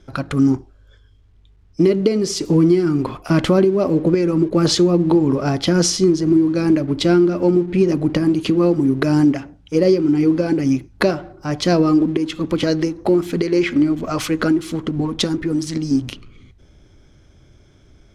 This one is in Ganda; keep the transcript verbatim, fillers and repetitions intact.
katono. Ne Dennis Onyango atwalibwa okubeera omukwasi wa ggoolo akyasinze mu Uganda bukyanga omupiira gutandikibwawo mu Uganda era ye Munnayuganda yekka akyawangudde ekikopo kya The Confederation of African Football Champions League.